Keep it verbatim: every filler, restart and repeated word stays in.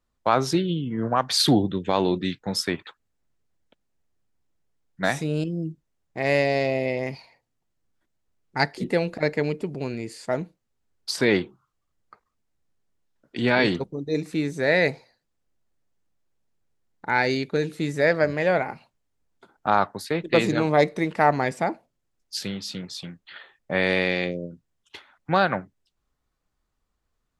Quase um absurdo o valor de concerto, né? Sim. É... Aqui E- tem um cara que é muito bom nisso, sabe? Sei. E aí? Então, quando ele fizer, aí quando ele fizer, vai melhorar. Ah, com Tipo assim, certeza. não vai trincar mais, sabe? Sim, sim, sim. É... Mano,